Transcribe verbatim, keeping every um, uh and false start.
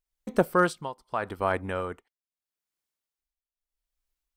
The first multiply divide node